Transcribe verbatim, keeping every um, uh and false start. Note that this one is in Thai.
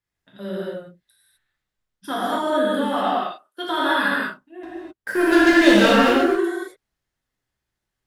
เออ สอบเข้า หนึ่ง ก็ ก็ตอนนั้นอะ คือมันเป็นเด็ก แล้ว